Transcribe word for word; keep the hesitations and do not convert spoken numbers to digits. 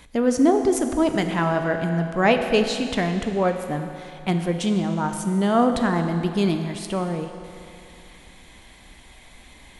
There was no disappointment, however, in the bright face she turned towards them, and Virginia lost no time in beginning her story.